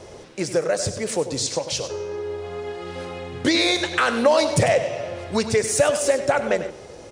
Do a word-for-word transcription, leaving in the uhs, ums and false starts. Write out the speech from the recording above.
is the recipe for destruction. Being anointed with a self-centered mentality